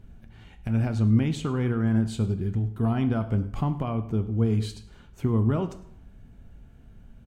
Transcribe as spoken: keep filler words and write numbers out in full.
and it has a macerator in it so that it'll grind up and pump out the waste through a relative